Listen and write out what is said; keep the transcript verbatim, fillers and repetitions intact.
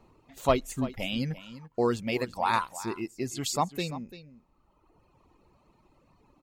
fight through fight pain, pain or is made or of glass? glass. Is, is there something, something